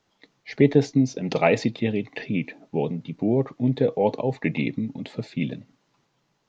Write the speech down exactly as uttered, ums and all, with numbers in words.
Spätestens im Dreißigjährigen Krieg wurden die Burg und der Ort aufgegeben und verfielen.